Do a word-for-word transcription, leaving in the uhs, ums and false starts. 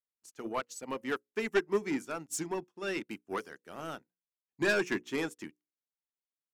to watch some of your favorite movies on Xumo Play before they're gone. Now's your chance to